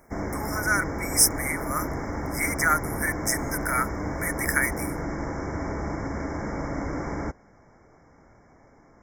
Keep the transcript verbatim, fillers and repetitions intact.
दो हज़ार बीस में वह ये जादू है जिंद का में दिखाई दी।